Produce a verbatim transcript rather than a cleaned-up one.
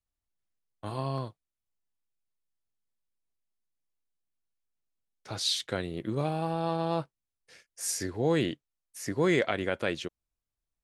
ああ、確かに。うわー、すごい、すごいありがたい情報。